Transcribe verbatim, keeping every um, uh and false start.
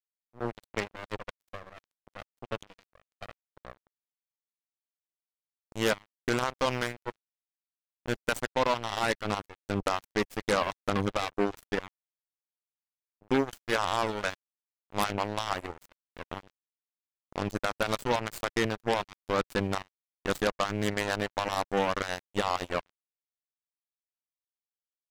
Ja kyllähän ton niinku nyt tässä korona-aikana sitten taas vitsikin on ottanut hyvää boostia, boostia alle maailmanlaajuisesti. On sitä täällä Suomessakin huomattu, että sinne, jos jotain nimiä, niin palaa vuoreen Jaajo.